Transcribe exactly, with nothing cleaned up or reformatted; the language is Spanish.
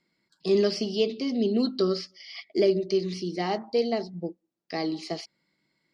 En los siguientes minutos, la intensidad de las vocalizaciones